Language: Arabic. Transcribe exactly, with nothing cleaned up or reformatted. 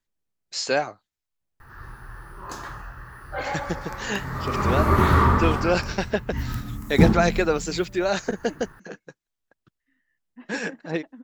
الساعة. شفت بقى؟ شفت بقى؟ هي جت معايا كده بس شفتي بقى. أيوة.